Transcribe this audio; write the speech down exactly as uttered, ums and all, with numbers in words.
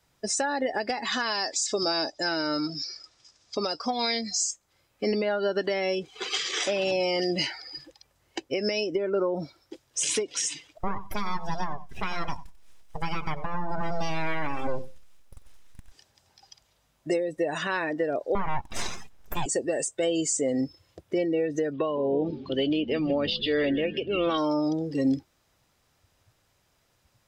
decided I got hides for my um for my corns in the mail the other day, and it made their little six times a little crowded. I got the bowl in there, and there's their hide that are ordered, takes up that space, and then there's their bowl because they need their moisture, and they're getting long, and